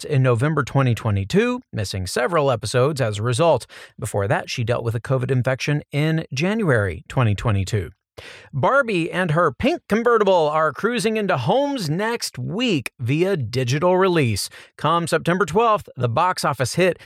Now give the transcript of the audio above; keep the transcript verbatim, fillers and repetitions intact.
in November twenty twenty-two, missing several episodes as a result. Before that, she dealt with a COVID infection in January twenty twenty-two. Barbie and her pink convertible are cruising into homes next week via digital release. Come September twelfth, the box office hit